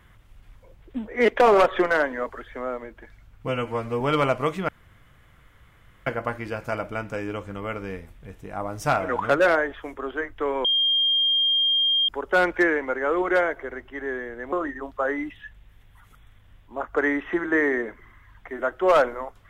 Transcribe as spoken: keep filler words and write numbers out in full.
He estado hace un año aproximadamente. Bueno, cuando vuelva la próxima, capaz que ya está la planta de hidrógeno verde este, avanzada. Bueno, ojalá, ¿no? Es un proyecto importante, de envergadura, que requiere de, de modo y de un país más previsible que el actual, ¿no?